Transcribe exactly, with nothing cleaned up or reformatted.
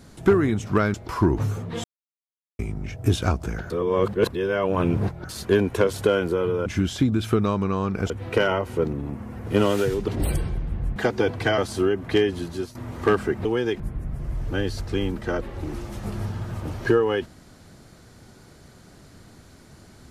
Experienced round proof change is out there. So look, yeah, that one intestines out of that. You see this phenomenon as a calf, and you know they cut that calf. The rib cage is just perfect. The way they, nice clean cut, pure white.